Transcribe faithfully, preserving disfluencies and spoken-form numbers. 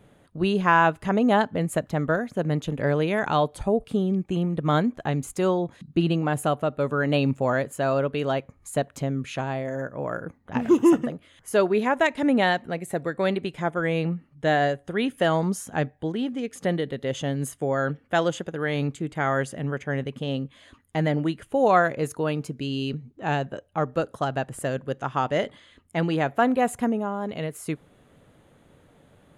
We have coming up in September, as I mentioned earlier, our Tolkien themed month. I'm still beating myself up over a name for it. So it'll be like Septemshire or I don't know, something. So we have that coming up. Like I said, we're going to be covering the three films, I believe the extended editions for Fellowship of the Ring, Two Towers, and Return of the King. And then week four is going to be uh, the, our book club episode with The Hobbit. And we have fun guests coming on, and it's super